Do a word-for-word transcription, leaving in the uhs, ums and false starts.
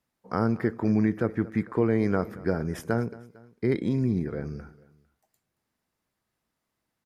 Anche comunità più piccole in Afghanistan e in Iran.